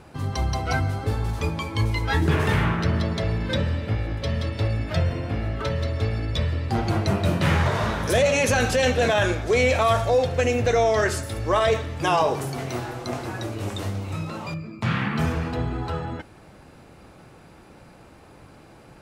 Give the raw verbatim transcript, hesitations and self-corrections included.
Ladies and gentlemen, we are opening the doors right now.